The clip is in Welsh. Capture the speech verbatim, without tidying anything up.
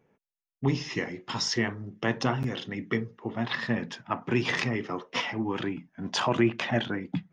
Weithiau pasiem bedair neu bump o ferched â breichiau fel cewri yn torri cerrig.